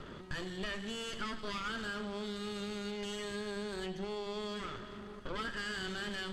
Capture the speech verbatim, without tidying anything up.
الذي أطعمهم من جوع وآمنهم